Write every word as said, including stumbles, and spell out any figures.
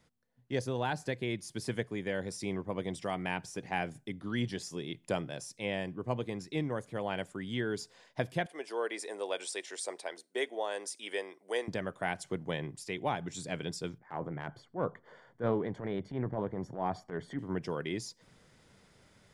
Yeah, so the last decade specifically there has seen Republicans draw maps that have egregiously done this. And Republicans in North Carolina for years have kept majorities in the legislature, sometimes big ones, even when Democrats would win statewide, which is evidence of how the maps work. Though in twenty eighteen, Republicans lost their supermajorities.